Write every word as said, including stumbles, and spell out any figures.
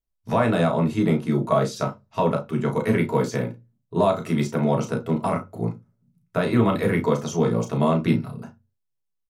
Vainaja on hiidenkiukaissa haudattu joko erikoiseen, laakakivistä muodostettuun arkkuun tai ilman erikoista suojausta maan pinnalle.